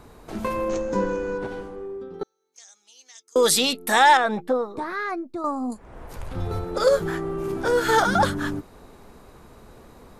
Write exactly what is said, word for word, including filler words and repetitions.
Così tanto. Tanto. Uh, uh.